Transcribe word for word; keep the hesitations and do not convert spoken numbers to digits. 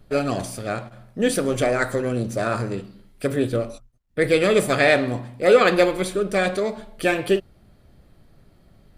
la nostra, noi siamo già là a colonizzarli, capito? Perché noi lo faremmo. E allora andiamo per scontato che anche